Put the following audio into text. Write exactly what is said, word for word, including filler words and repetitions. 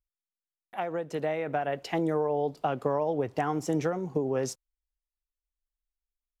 I read today about a ten-year-old uh, girl with Down syndrome who was